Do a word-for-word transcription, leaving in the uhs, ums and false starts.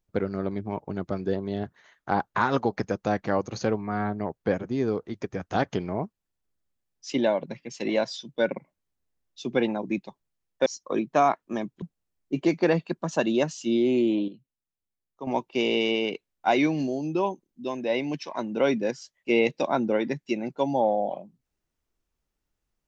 pero no es lo mismo una pandemia a algo que te ataque a otro ser humano perdido y que te ataque, ¿no? Sí, la verdad es que sería súper, súper inaudito. Pues ahorita me... ¿Y qué crees que pasaría si como que hay un mundo donde hay muchos androides, que estos androides tienen como